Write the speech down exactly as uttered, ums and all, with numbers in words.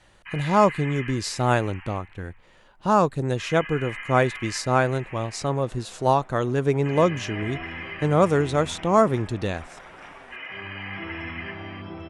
And how can you be silent, Doctor? How can the shepherd of Christ be silent while some of his flock are living in luxury and others are starving to death?